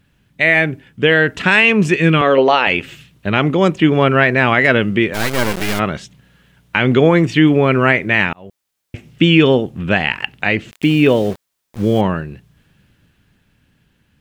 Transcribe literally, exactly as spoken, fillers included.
And there are times in our life, and I'm going through one right now. I gotta be, I gotta be honest. I'm going through one right now. I feel that. I feel worn.